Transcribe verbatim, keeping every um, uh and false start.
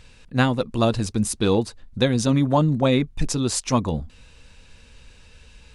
Now that blood has been spilled, there is only one way: pitiless struggle.